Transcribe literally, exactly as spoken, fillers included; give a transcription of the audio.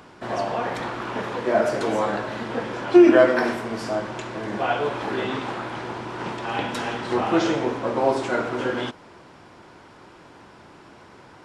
Yeah, it's like a water. Keep grabbing me from the side. five oh three, nine nine five. So we're pushing, our goal is to try to push it.